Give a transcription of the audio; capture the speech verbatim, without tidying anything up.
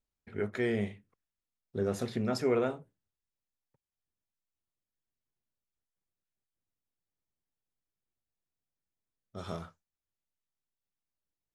Veo que le das al gimnasio, ¿verdad? Ajá.